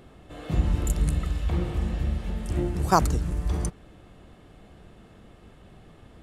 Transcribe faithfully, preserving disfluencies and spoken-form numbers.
Puchaty.